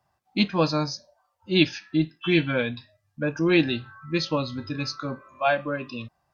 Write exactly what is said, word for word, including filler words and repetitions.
It was as if it quivered, but really, this was the telescope vibrating.